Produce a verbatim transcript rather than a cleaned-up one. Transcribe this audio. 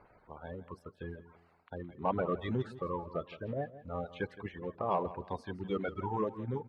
No hej, v podstate aj máme rodinu, s ktorou začneme na začiatku života, ale potom si budujeme druhú rodinu